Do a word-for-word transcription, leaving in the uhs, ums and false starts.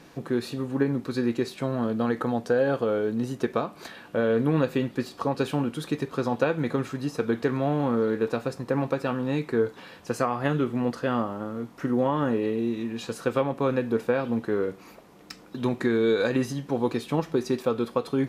Donc euh, si vous voulez nous poser des questions euh, dans les commentaires, euh, n'hésitez pas. Euh, nous on a fait une petite présentation de tout ce qui était présentable, mais comme je vous dis ça bug tellement, euh, l'interface n'est tellement pas terminée que ça sert à rien de vous montrer un, un, plus loin et ça serait vraiment pas honnête de le faire. Donc, euh, donc euh, allez-y pour vos questions, je peux essayer de faire deux trois trucs